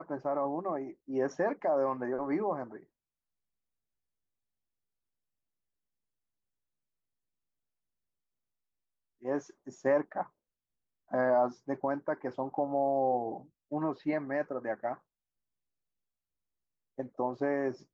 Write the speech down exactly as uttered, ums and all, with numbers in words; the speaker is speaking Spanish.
a pensar a uno y, y es cerca de donde yo vivo, Henry. Es cerca. Eh, haz de cuenta que son como unos cien metros de acá. Entonces,